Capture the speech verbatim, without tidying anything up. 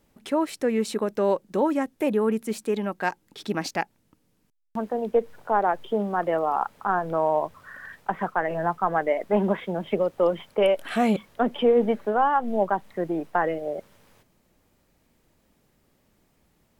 教師という仕事をどうやって両立しているのか聞きました。本当に月から金まではあの朝から夜中まで弁護士の仕事をして、はい、休日はもうがっつりバレエ